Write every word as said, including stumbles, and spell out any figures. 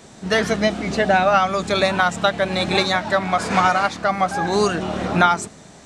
देख सकते हैं पीछे ढाबा, हम लोग चल रहे हैं नाश्ता करने के लिए। यहाँ का महाराष्ट्र का मशहूर नाश्ता